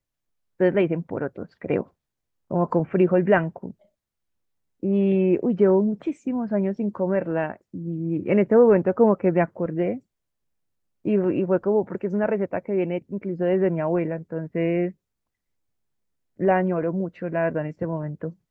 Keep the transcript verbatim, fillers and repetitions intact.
Entonces le dicen porotos, creo, como con frijol blanco. Y uy, llevo muchísimos años sin comerla y en este momento como que me acordé y, y fue como porque es una receta que viene incluso desde mi abuela, entonces la añoro mucho, la verdad, en este momento.